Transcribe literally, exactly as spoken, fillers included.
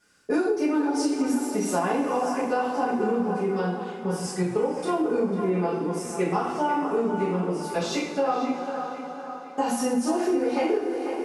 Irgendjemand muss sich dieses Design ausgedacht haben, irgendjemand muss es gedruckt haben, irgendjemand muss es gemacht haben, irgendjemand muss es verschickt haben. Das sind so viele Hände.